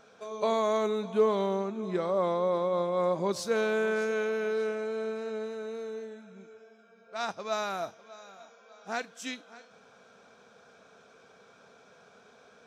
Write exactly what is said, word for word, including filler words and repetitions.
آل یا حسین. به به. هرچی